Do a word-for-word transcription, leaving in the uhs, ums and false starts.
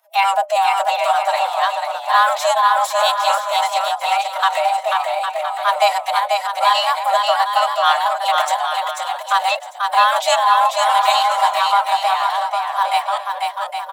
എൺപത്തി അദ്ദേഹത്തിന് അദ്ദേഹത്തിന് നല്ല ഒരു തുടക്കമാണ് ലഭിച്ചത്. അതിൽ അദ്ദേഹം അദ്ദേഹം